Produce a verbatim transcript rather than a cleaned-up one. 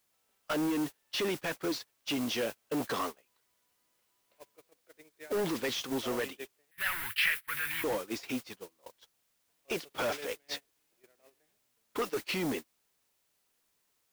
onion, chili peppers, ginger and garlic. All the vegetables are ready. Now we'll check whether the oil is heated or not. It's perfect. Put the cumin,